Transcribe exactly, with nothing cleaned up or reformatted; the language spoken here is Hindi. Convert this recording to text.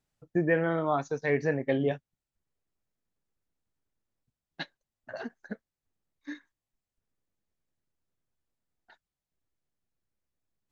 उतनी देर में मैं वहां से साइड से निकल लिया।